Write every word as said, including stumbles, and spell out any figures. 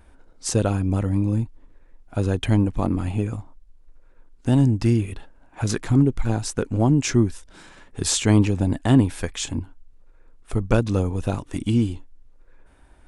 said I mutteringly, as I turned upon my heel. Then indeed has it come to pass that one truth is stranger than any fiction, for Bedloe without the E